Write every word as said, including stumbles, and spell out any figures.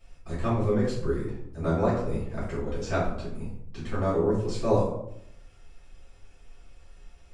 I come of a mixed breed, and I'm likely, after what has happened to me, to turn out a worthless fellow.